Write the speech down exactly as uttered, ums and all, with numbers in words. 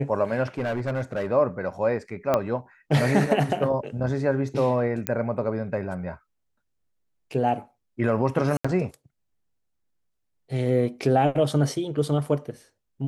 por lo menos quien avisa no es traidor, pero joder, es que claro, yo no sé si has visto, no sé si has visto el terremoto que ha habido en Tailandia. Claro. ¿Y los vuestros son así? Eh, claro, son así, incluso más fuertes.